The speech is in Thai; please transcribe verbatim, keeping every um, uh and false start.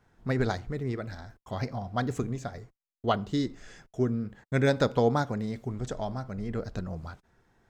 ไม่เป็นไรไม่ได้มีปัญหาขอให้ออมมันจะฝึกนิสัยวันที่คุณเงินเดือนเติบโตมากกว่านี้คุณก็จะออมมากกว่านี้โดยอัตโนมัติ